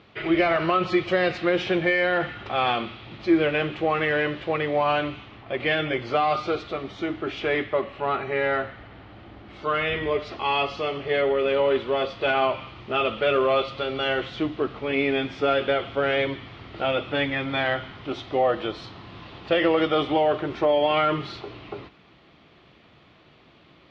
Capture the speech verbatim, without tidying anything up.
We got our Muncie transmission here. Um, it's either an M twenty or M twenty-one. Again, the exhaust system, super shape up front here. Frame looks awesome here where they always rust out. Not a bit of rust in there. Super clean inside that frame. Not a thing in there. Just gorgeous. Take a look at those lower control arms.